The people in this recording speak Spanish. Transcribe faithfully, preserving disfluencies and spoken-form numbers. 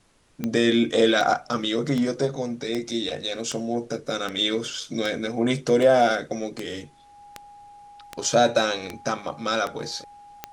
Del el a- amigo que yo te conté, que ya, ya no somos ta- tan amigos, no es, no es una historia como que, o sea, tan, tan ma- mala, pues.